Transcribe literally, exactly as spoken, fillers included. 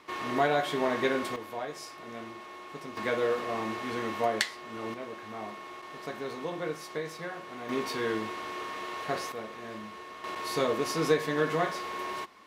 You might actually want to get into a vise and then put them together um, using a vise, and they'll never come out. Looks like there's a little bit of space here, and I need to press that in. So this is a finger joint.